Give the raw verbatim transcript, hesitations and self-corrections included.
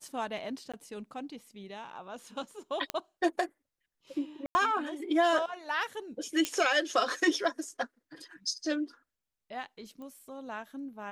vor der Endstation konnte ich es wieder, aber es war so... Ah, ich ja, so lachen. Ist nicht so einfach, ich weiß. Stimmt. Ja, ich muss so lachen, weil